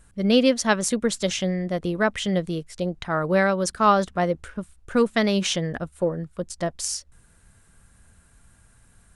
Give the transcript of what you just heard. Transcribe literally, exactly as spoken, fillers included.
The natives have a superstition that the eruption of the extinct Tarawera was caused by the prof- profanation of foreign footsteps.